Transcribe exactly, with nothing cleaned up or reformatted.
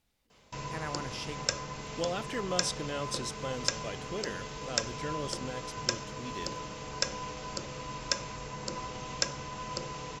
and I want to shake it. Well, after Musk announced his plans to buy Twitter, uh, the journalist Max Boot tweeted,